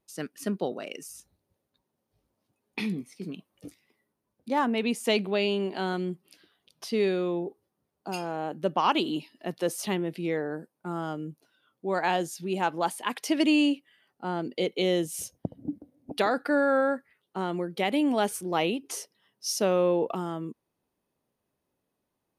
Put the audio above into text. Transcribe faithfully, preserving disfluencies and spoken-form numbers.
sim- simple ways. Excuse me. Yeah, maybe segueing um, to uh, the body at this time of year. Um, whereas we have less activity, um, it is darker, um, we're getting less light. So um,